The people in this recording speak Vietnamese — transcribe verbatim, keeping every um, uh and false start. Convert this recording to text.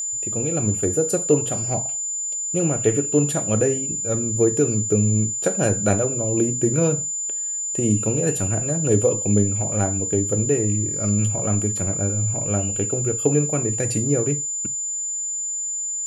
thì có nghĩa là mình phải rất rất tôn trọng họ. Nhưng mà cái việc tôn trọng ở đây ừm, với từng từng chắc là đàn ông nó lý tính hơn. Thì có nghĩa là chẳng hạn nhé, người vợ của mình họ làm một cái vấn đề, ừm, họ làm việc chẳng hạn là họ làm một cái công việc không liên quan đến tài chính nhiều đi,